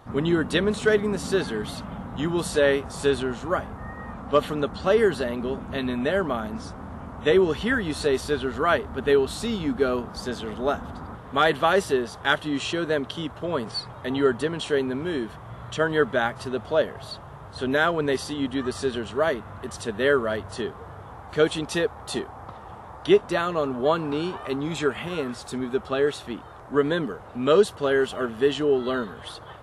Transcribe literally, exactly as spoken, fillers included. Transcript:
When you are demonstrating the scissors, you will say scissors right. But from the player's angle and in their minds, they will hear you say scissors right, but they will see you go scissors left. My advice is, after you show them key points and you are demonstrating the move, turn your back to the players. So now when they see you do the scissors right, it's to their right too. Coaching tip two. Get down on one knee and use your hands to move the player's feet. Remember, most players are visual learners.